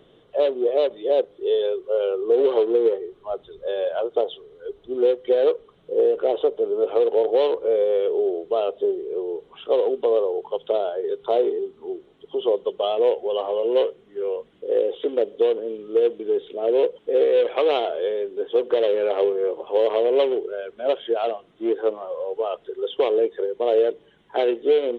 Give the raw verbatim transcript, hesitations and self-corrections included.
aad iyo aad iyo aad loogu hawleeyahay maanta arrintaas guul laga gaaro khaasatan madaxweyne qorqor uu maaragtay shaqada ugu badan uu qabtaa ay tahay uu kusoo dabaalo wada hadallo iyo si nabdoon in loo bidaysnaado xogaha lasoo galayana wada hadalladu meelo fiican oo diiran oo maaragtay laisku hadlayn karay marayaan xariijooyin